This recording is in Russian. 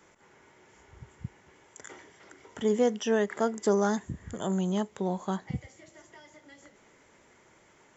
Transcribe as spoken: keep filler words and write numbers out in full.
привет джой как дела у меня плохо